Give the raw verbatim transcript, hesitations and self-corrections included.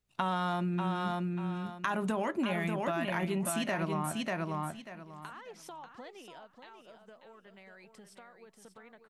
Um, um, um, out of the ordinary, out of the ordinary but I didn't but see that I a didn't lot. See that a lot. I saw plenty I saw of plenty of the ordinary to start with Sabrina